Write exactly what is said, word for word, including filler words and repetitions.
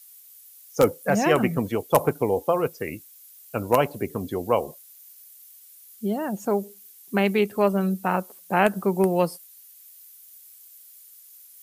So S E O yeah. becomes your topical authority and writer becomes your role. Yeah, so maybe it wasn't that bad. Google was